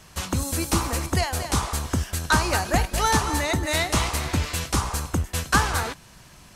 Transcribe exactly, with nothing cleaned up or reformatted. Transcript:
Ljubiti me hteli, a ja rekla ne, ne.